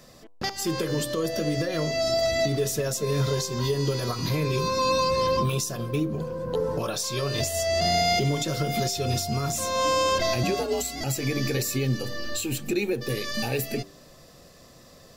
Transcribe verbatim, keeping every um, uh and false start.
Si te gustó este video y deseas seguir recibiendo el Evangelio, misa en vivo, oraciones y muchas reflexiones más, ayúdanos a seguir creciendo. Suscríbete a este canal.